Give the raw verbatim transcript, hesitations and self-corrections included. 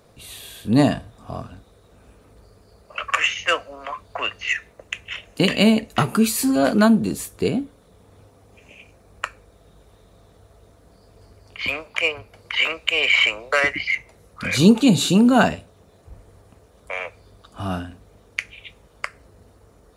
いっすね。はい。悪質は真っ赤ですよ。え、え、悪質が何ですって？人権、人権侵害ですよ。人権侵害？うん。はい。